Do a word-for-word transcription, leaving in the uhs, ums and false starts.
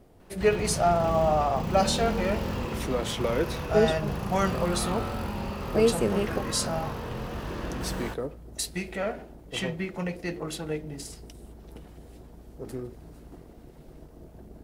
There is a flasher here. Flashlight. And horn also. For example, there is a speaker. Speaker uh-huh. Should be connected also like this. Mm-hmm.